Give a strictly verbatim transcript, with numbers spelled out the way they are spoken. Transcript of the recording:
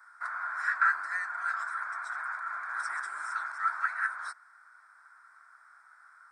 And then my other interest was it all felt right my house.